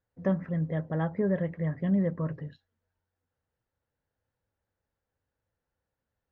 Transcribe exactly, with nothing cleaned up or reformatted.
Está enfrente al Palacio de Recreación y Deportes.